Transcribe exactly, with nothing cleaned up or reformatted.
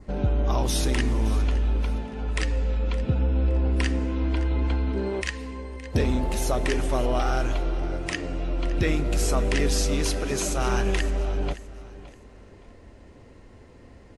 ao Senhor. Tem que saber falar, tem que saber se expressar.